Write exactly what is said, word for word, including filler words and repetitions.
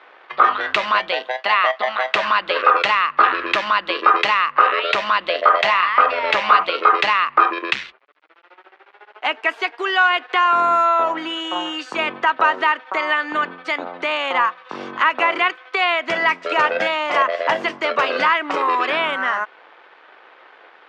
Toma detrás, toma, toma detrás, toma detrás, toma detrás, toma detrás. Es que ese culo está oblige, está pa' darte la noche entera, agarrarte de la cadera, hacerte bailar morena.